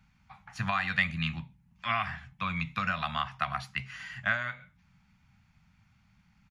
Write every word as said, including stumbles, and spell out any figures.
se vaan jotenkin niin kuin, ah, toimi todella mahtavasti. Öö,